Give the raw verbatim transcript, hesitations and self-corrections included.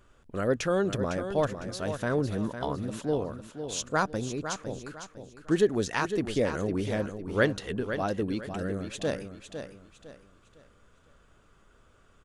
When I returned to my apartment, I found him on the floor, strapping a trunk. Bridget was at the piano we had rented by the week during our stay.